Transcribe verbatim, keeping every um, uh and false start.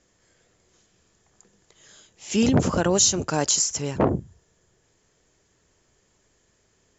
фильм в хорошем качестве